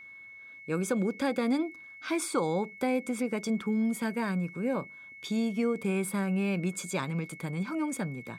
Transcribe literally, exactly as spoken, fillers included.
여기서 못하다는 할 수 없다의 뜻을 가진 동사가 아니고요. 비교 대상에 미치지 않음을 뜻하는 형용사입니다.